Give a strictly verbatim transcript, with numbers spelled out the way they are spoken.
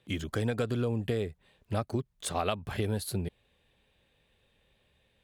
ఇరుకైన గదుల్లో ఉంటే నాకు చాలా భయమేస్తుంది.